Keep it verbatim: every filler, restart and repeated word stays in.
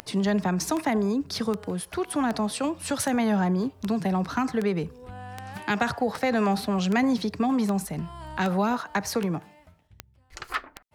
C'est une jeune femme sans famille qui repose toute son attention sur sa meilleure amie, dont elle emprunte le bébé. Un parcours fait de mensonges magnifiquement mis en scène. À voir absolument.